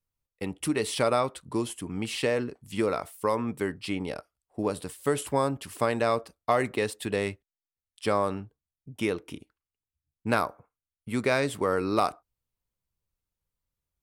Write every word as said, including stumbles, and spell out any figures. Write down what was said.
And today's shout out goes to Michelle Viola from Virginia, who was the first one to find out our guest today, John Gilkey. Now, you guys were a lot